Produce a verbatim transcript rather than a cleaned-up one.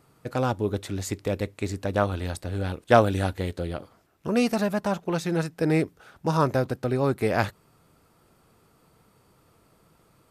ja kalapuikot sille sitten ja teki sitä jauhelihasta hyvää jauhelihakeiton. Ja no niitä se vetäis kuule siinä sitten niin mahan täytettä oli oikein ähkä.